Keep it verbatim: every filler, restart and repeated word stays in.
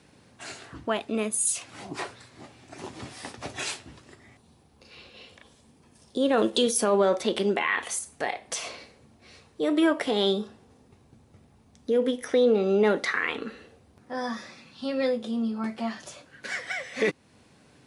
wetness. You don't do so well taking baths, but you'll be okay. You'll be clean in no time. Ugh, he really gave me a workout.